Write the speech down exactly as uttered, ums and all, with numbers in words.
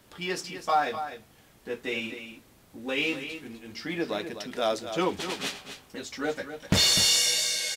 P S T five that they lathed and, and treated like a two thousand two. It's terrific.